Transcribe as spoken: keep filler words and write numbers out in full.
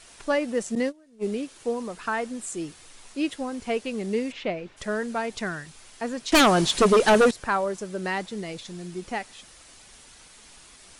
played this new and unique form of hide-and-seek, each one taking a new shape turn by turn, as a challenge to the other's powers of imagination and detection.